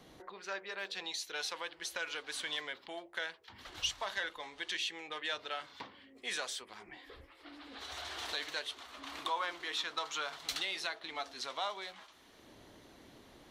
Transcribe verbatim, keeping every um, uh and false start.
zabierać, ani stresować. Wystarczy, że wysuniemy półkę, szpachelką wyczyścimy do wiadra i zasuwamy. Tutaj widać, gołębie się dobrze w niej zaklimatyzowały.